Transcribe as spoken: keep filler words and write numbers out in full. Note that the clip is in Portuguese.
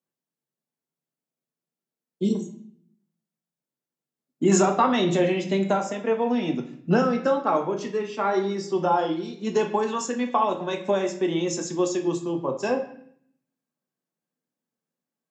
Isso. Exatamente, a gente tem que estar sempre evoluindo. Não, então tá, eu vou te deixar aí estudar aí e depois você me fala como é que foi a experiência, se você gostou, pode ser?